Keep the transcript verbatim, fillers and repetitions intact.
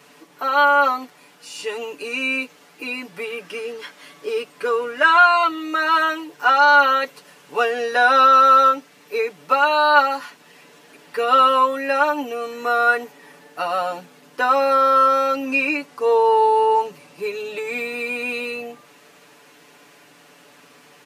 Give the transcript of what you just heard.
ang siyang iibigin. Ikaw lamang at walang iba. Ikaw lang naman ang tangi kong hiling.